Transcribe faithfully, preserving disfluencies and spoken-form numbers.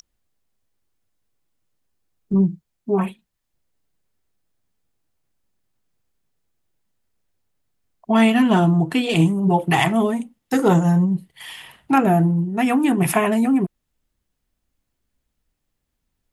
Ừ. Ngoài Quay nó là một cái dạng bột đạm thôi, tức là nó là nó giống như mày pha, nó giống như